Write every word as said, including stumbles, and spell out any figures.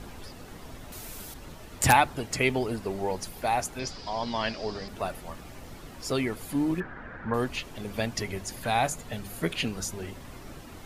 Tap the Table is the world's fastest online ordering platform. Sell your food, merch, and event tickets fast and frictionlessly